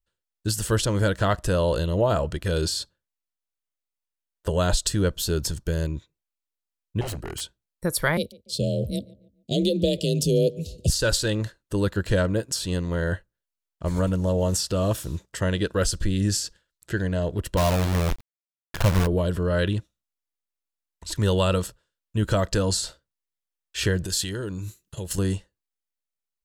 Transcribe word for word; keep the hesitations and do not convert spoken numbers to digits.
This is the first time we've had a cocktail in a while because the last two episodes have been News and Brews. That's right. So yep. I'm getting back into it, assessing the liquor cabinet, seeing where I'm running low on stuff and trying to get recipes, figuring out which bottle will cover a wide variety. There's going to be a lot of new cocktails shared this year, and hopefully